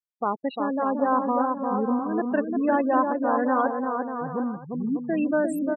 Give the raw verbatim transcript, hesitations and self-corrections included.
पाकशालायाः निर्माणप्रक्रियायाः कारणात् अहं भीतैव अस्मि।